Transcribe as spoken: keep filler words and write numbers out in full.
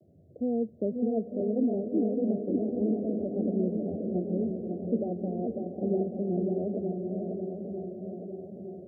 Because they can have a little more, you know, and I think that's a couple of years ago, because I've got a young family,